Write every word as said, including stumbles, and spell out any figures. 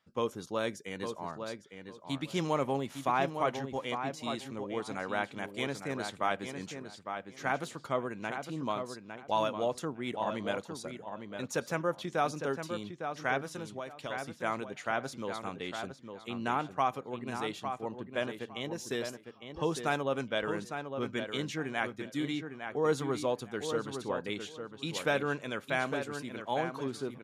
both his legs and his arms. Legs and his he arms. became one of only he five quadruple only five amputees from the wars in Iraq and Afghanistan to survive his injuries. Travis recovered in nineteen months while at Walter Reed Army Medical Center. In September of two thousand thirteen, Travis and his wife Kelsey founded the Travis Mills Foundation, a nonprofit organization formed to benefit and assist post nine eleven veterans who have been injured in active duty or as a result of their service to our nation. Each veteran and their families receive an all-inclusive,